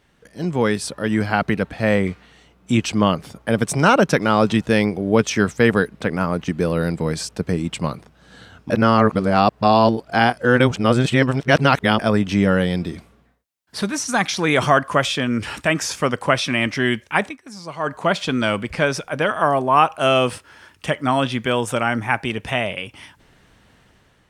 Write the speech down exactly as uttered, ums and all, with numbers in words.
Invoice are you happy to pay each month? And if it's not a technology thing, what's your favorite technology bill or invoice to pay each month? L E G R A N D. So this is actually a hard question. Thanks for the question, Andrew. I think this is a hard question, though, because there are a lot of technology bills that I'm happy to pay.